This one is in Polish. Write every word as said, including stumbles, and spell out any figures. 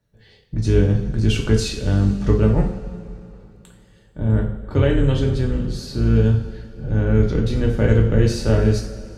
Gdzie, gdzie szukać problemu. Kolejnym narzędziem z rodziny Firebase'a jest